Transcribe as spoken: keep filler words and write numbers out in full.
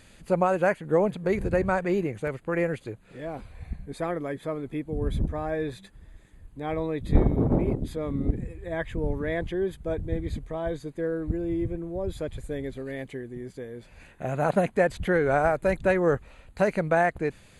Somebody's actually growing some beef that they might be eating, so that was pretty interesting. Yeah, it sounded like some of the people were surprised not only to meet some actual ranchers, but maybe surprised that there really even was such a thing as a rancher these days. And I think that's true. I think they were taken back that